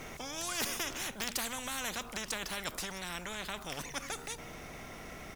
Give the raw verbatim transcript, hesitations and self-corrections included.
อุ้ยดีใจมากๆเลยครับดีใจแทนกับทีมงานด้วยครับผม